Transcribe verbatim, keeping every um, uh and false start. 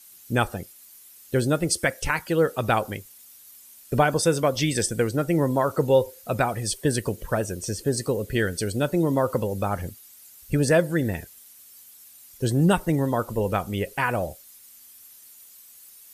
Nothing. There's nothing spectacular about me. The Bible says about Jesus that there was nothing remarkable about his physical presence, his physical appearance. There was nothing remarkable about him. He was every man. There's nothing remarkable about me at all.